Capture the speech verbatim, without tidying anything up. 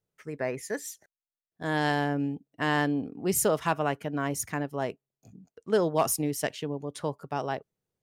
basis. Um, and we sort of have a, like a nice kind of like little what's new section where we'll talk about like